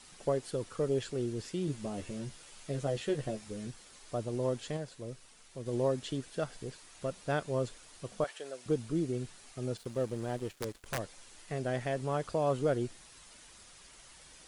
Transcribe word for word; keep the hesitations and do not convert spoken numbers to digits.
quite so courteously received by him as I should have been by the Lord Chancellor or the Lord Chief Justice, but that was a question of good breeding on the suburban magistrate's part, and I had my claws ready